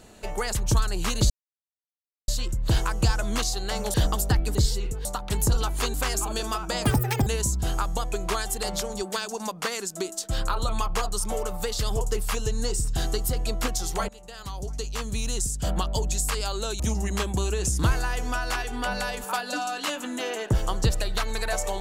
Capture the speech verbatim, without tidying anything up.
Grass, I'm trying to hit it. Shit, I got a mission, angle. I'm stacking this shit. Stop until I fin fast, I'm in my bag. This, I bump and grind to that junior wine with my baddest bitch. I love my brother's motivation, hope they feeling this. They taking pictures, write it down, I hope they envy this. My O G say I love you, remember this. My life, my life, my life, I love living it. I'm just that young nigga that's gon'